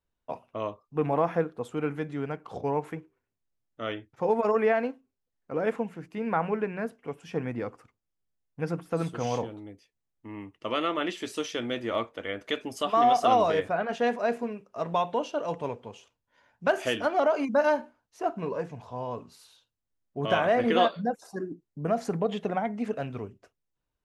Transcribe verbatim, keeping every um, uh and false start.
اه. بمراحل. تصوير الفيديو هناك خرافي. اي. فاوفرول يعني الايفون خمستاشر معمول للناس بتوع السوشيال ميديا اكتر، الناس اللي بتستخدم السوشيال كاميرات. ميديا. امم طب انا ماليش في السوشيال ميديا اكتر، يعني كنت ما تنصحني مثلا اه ب فانا شايف ايفون اربعتاشر او تلتاشر. بس حلو. انا رايي بقى سيبك من الايفون خالص، اه احنا وتعالى لي بقى كده. بنفس ال... بنفس البادجت اللي معاك دي في الاندرويد.